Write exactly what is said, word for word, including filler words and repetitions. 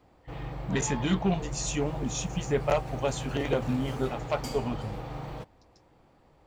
Mais ces deux conditions ne suffisaient pas pour assurer l'avenir de la factorerie.